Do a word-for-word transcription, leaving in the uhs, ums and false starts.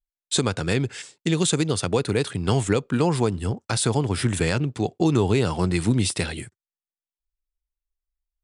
Ce matin même, il recevait dans sa boîte aux lettres une enveloppe l'enjoignant à se rendre au Jules Verne pour honorer un rendez-vous mystérieux.